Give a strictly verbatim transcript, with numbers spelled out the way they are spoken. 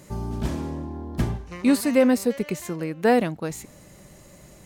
Jūsų dėmesio tikisi laida Renkuosi